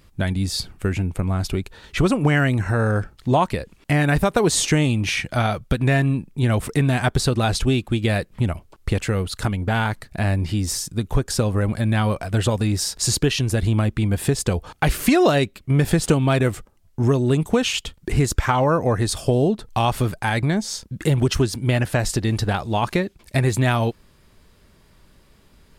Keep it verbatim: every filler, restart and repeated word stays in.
nineties version from last week, she wasn't wearing her locket. And I thought that was strange. Uh, but then, you know, in that episode last week, we get, you know, Pietro's coming back and he's the Quicksilver, and, and now there's all these suspicions that he might be Mephisto. I feel like Mephisto might have relinquished his power or his hold off of Agnes, and which was manifested into that locket, and is now